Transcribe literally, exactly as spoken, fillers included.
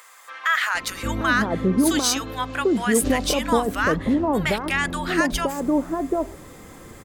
A Rádio Rio Mar, Rádio Rio Mar surgiu com a proposta, com a proposta de inovar, de inovar o mercado radiofônico.